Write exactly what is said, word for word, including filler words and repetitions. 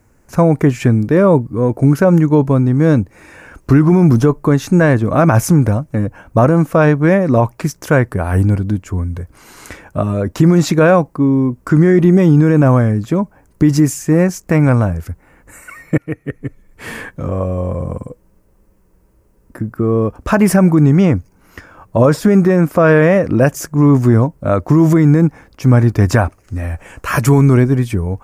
성옥해 주셨는데요. 어, 공삼육오 번님은 불금은 무조건 신나야죠. 아, 맞습니다. 예, 마룬파이브의 럭키 스트라이크. 아, 이 노래도 좋은데. 어, 김은 씨가요, 그, 금요일이면 이 노래 나와야죠. 비지스의 Staying Alive. 어, 그거, 팔이삼구님이 Earth, Wind and Fire의 Let's Groove요. 아, 그루브 있는 주말이 되자. 네, 다 좋은 노래들이죠.